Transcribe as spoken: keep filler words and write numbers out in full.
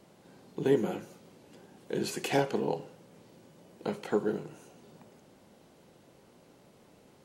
Lima is the capital of Peru.